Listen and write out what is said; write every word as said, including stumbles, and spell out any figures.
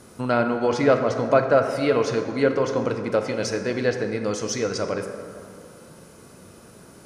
Una nubosidad más compacta, cielos cubiertos con precipitaciones débiles, tendiendo eso sí a desaparecer.